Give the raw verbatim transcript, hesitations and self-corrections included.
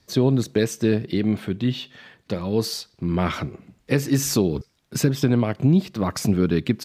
das Beste eben für dich draus machen. Es ist so, selbst wenn der Markt nicht wachsen würde, gibt